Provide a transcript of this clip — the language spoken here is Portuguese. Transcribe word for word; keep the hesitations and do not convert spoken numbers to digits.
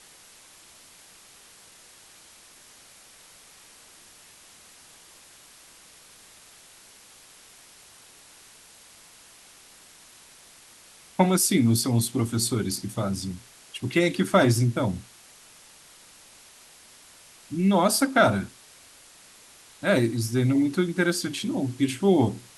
Como assim não são os professores que fazem? Tipo, quem é que faz, então? Nossa, cara. É, isso daí não é muito interessante, não. Porque, tipo,